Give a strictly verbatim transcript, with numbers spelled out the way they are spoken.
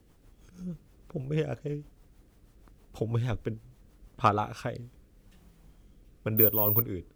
ผมไม่อยากให้ผมไม่อยากเป็นภาระใครมันเดือดร้อนคนอื่น